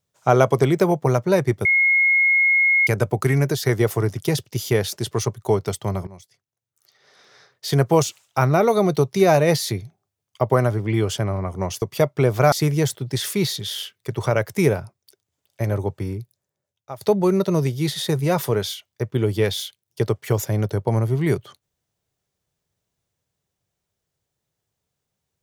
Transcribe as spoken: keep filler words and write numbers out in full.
αλλά αποτελείται από πολλαπλά επίπεδα και ανταποκρίνεται σε διαφορετικές πτυχές της προσωπικότητας του αναγνώστη. Συνεπώς, ανάλογα με το τι αρέσει από ένα βιβλίο σε έναν αναγνώστη, ποια πλευρά της ίδιας του της φύσης και του χαρακτήρα ενεργοποιεί, αυτό μπορεί να τον οδηγήσει σε διάφορες επιλογές για το ποιο θα είναι το επόμενο βιβλίο του.